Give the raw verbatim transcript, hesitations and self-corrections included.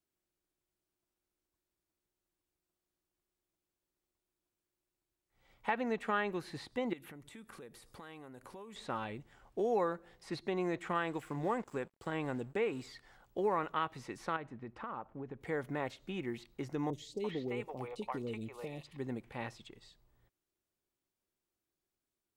Having the triangle suspended from two clips playing on the closed side, or suspending the triangle from one clip playing on the base or on opposite sides at the top with a pair of matched beaters is the most stable, way, of way of articulating fast rhythmic passages.